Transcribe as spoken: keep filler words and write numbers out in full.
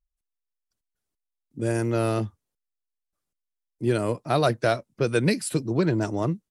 then, uh, you know, I like that. But the Knicks took the win in that one.